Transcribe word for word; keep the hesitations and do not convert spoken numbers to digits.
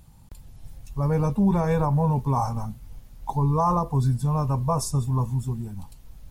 La velatura era monoplana, con l'ala posizionata bassa sulla fusoliera.